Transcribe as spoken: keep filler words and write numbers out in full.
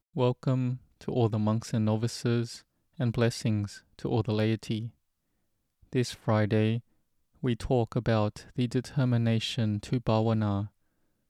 Welcome to all the monks and novices, and blessings to all the laity. This Friday, we talk about the determination to bhavana,